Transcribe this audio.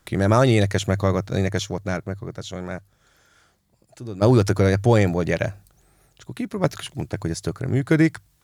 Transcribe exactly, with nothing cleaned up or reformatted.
ki, mert már annyi énekes, meghallgat, énekes volt náluk meghallgatáson, hogy már tudod, már úgy voltak, hogy a poénból gyere. És akkor kipróbáltak, és mondták, hogy ez tökre működik.